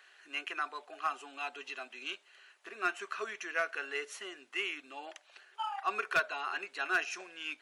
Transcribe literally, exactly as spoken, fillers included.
nenki namba konghan zonga dojiram dingi tiri nganchu khawi tira ka lecen de no America ta ani jana juni